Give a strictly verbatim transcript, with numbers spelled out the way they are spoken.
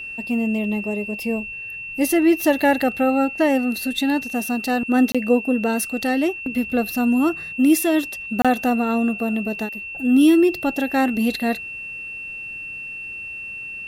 राखिने निर्णय गरेको थियो। यसैबीच सरकारका प्रवक्ता एवं सूचना तथा सञ्चार मन्त्री गोकुल बास्कोटाले विप्लव समूह निशर्त वार्तामा आउनुपर्ने बताए। नियमित पत्रकार भेटघाट